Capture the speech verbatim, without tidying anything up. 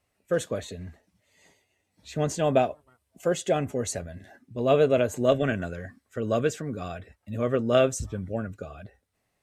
First question. She wants to know about First John four seven. Beloved, let us love one another, for love is from God, and whoever loves has been born of God